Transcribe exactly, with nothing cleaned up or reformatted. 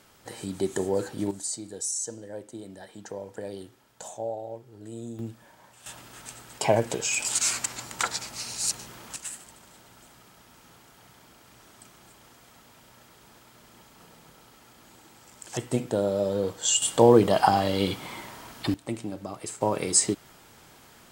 he did the work. You will see the similarity in that he draw very tall, lean characters. I think the story that I am thinking about as far as his